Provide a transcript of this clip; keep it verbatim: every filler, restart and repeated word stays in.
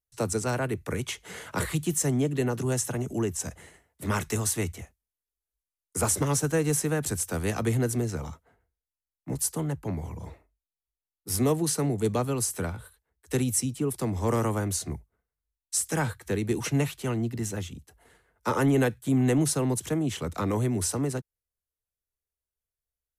dostat ze zahrady pryč a chytit se někde na druhé straně ulice, v Martyho světě. Zasmál se té děsivé představě, aby hned zmizela. Moc to nepomohlo. Znovu se mu vybavil strach, který cítil v tom hororovém snu. Strach, který by už nechtěl nikdy zažít. A ani nad tím nemusel moc přemýšlet a nohy mu sami začaly.